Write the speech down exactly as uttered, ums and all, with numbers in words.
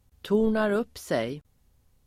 tornar upp sig.